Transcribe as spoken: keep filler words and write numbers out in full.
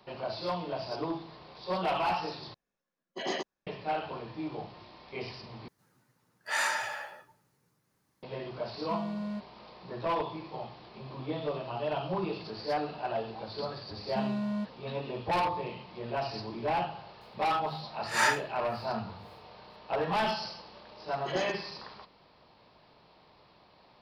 La educación y la salud son la base de su bienestar colectivo, que es la educación de todo tipo, incluyendo de manera muy especial a la educación especial, y en el deporte y en la seguridad, vamos a seguir avanzando. Además, San Andrés